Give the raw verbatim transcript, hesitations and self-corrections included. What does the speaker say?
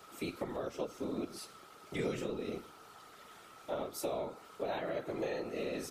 feed commercial foods, usually. Um, so what I recommend is